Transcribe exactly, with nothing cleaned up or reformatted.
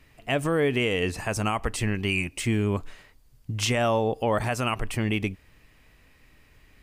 whatever it is has an opportunity to gel or has an opportunity to